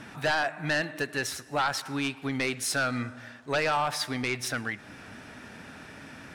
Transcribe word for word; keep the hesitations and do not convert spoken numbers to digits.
That meant that this last week we made some layoffs, we made some re-